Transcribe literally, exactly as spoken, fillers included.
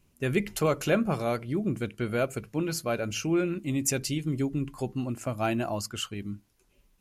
Der Viktor-Klemperer-Jugendwettbewerb wird bundesweit an Schulen, Initiativen, Jugendgruppen und Vereine ausgeschrieben.